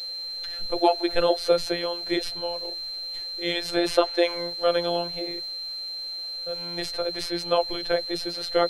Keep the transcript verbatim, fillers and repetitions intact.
But what we can also see on this model is there's something running along here. And this, this is not blue tack, this is a structure.